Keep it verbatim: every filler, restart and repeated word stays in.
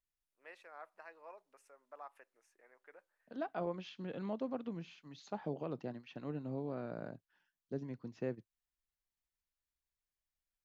ماشي، انا عارف دي حاجه غلط، بس انا بلعب فتنس يعني وكده. لا، هو مش م- الموضوع برضو مش مش صح وغلط، يعني مش هنقول ان هو لازم يكون ثابت.